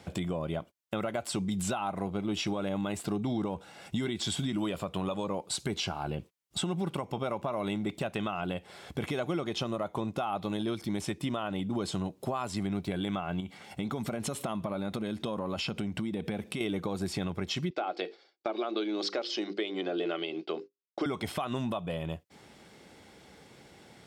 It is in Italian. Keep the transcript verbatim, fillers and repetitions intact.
Trigoria. È un ragazzo bizzarro, per lui ci vuole un maestro duro. Juric su di lui ha fatto un lavoro speciale. Sono purtroppo però parole invecchiate male, perché da quello che ci hanno raccontato nelle ultime settimane i due sono quasi venuti alle mani e in conferenza stampa l'allenatore del Toro ha lasciato intuire perché le cose siano precipitate, parlando di uno scarso impegno in allenamento. Quello che fa non va bene.